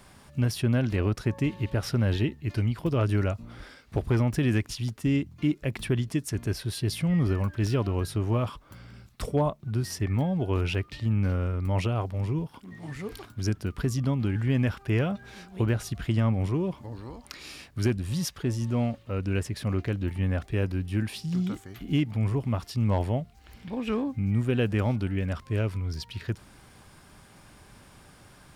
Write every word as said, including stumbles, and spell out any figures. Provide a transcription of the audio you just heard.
national des retraités et personnes âgées est au micro de Radiola. Pour présenter les activités et actualités de cette association, nous avons le plaisir de recevoir trois de ses membres. Jacqueline Mangeard, bonjour. Bonjour. Vous êtes présidente de l'U N R P A. Oui. Robert Cyprien, bonjour. Bonjour. Vous êtes vice-président de la section locale de l'U N R P A de Dieulefit. Tout à fait. Et bonjour Martine Morvan. Bonjour. Nouvelle adhérente de l'U N R P A, vous nous expliquerez